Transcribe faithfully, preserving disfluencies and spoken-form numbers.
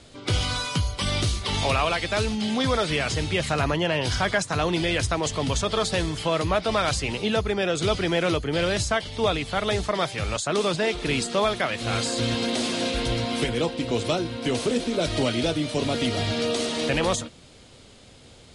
Hola, hola, ¿qué tal? Muy buenos días. Empieza la mañana en Jaca, hasta la una y media estamos con vosotros en formato magazine. Y lo primero es lo primero, lo primero es actualizar la información. Los saludos de Cristóbal Cabezas. Federópticos Val te ofrece la actualidad informativa. Tenemos